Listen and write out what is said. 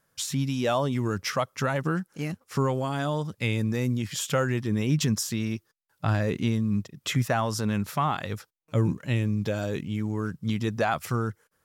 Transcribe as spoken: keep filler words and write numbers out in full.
C D L. You were a truck driver yeah. for a while, and then you started an agency uh, in two thousand five, uh, and uh, you were you did that for